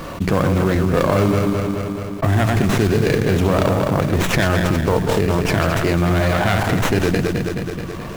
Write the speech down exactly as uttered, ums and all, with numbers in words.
got in the ring, but I, I have considered it as well, like this charity boxing or charity M M A, I have considered it.